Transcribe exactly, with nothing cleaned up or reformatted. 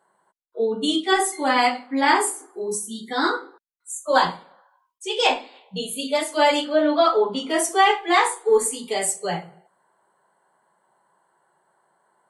O D का square plus O C का square, ठीक है। D C का स्क्वायर इक्वल होगा O D का स्क्वायर प्लस O C का स्क्वायर।